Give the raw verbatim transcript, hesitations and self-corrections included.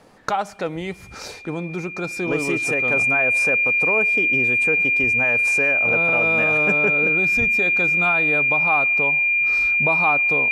казка, міф, і воно дуже красиво вишукано. Лисиця, яка знає все потрохи, і їжачок, який знає все, але про одне. Лисиця, яка знає багато, багато.